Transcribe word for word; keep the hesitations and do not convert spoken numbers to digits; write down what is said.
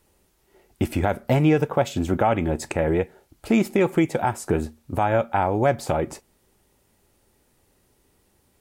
If you have any other questions regarding urticaria, please feel free to ask us via our website.